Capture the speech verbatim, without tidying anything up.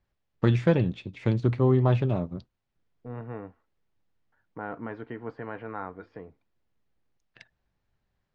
Foi diferente, diferente do que eu imaginava. Uhum. Mas, mas o que que você imaginava, assim?